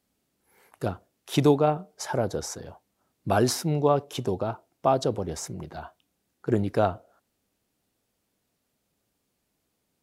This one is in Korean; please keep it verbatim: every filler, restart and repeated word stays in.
그러니까 기도가 사라졌어요. 말씀과 기도가 빠져버렸습니다. 그러니까